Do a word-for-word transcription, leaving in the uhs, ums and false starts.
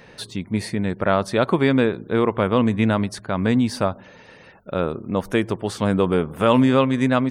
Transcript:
k misijnej práci. Ako vieme, Európa je veľmi dynamická, mení sa, no v tejto poslednej dobe veľmi, veľmi dynamická.